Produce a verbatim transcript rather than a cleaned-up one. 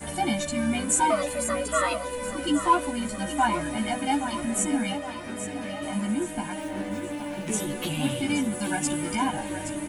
Finished, he remained silent for some time, looking thoughtfully into the fire and evidently considering, and the new fact would fit in with the rest of the data.